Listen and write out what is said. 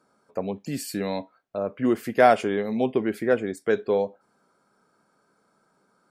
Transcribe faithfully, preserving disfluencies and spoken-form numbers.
moltissimo uh, più efficace, molto più efficace rispetto